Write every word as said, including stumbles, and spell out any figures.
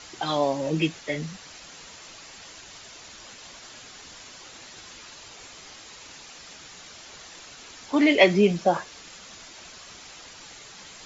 آه جدًا. كل القديم صح.